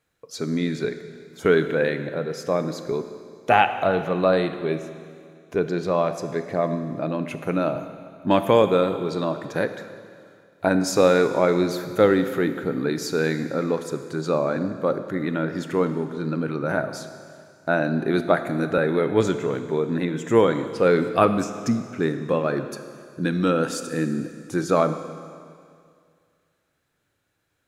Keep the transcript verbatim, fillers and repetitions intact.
some music through being at a Steiner school. That overlaid with the desire to become an entrepreneur. My father was an architect, and so I was very frequently seeing a lot of design, but you know, his drawing board was in the middle of the house. And it was back in the day where it was a drawing board and he was drawing it. So I was deeply imbibed and immersed in design.